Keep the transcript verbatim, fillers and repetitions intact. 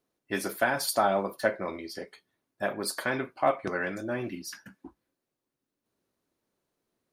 is a fast style of techno music that was kind of popular in the nineties.